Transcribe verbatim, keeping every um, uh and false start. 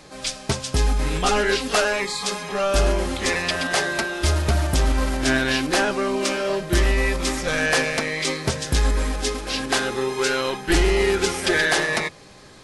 My reflex was broken, and it never will be the same. It never will be the same.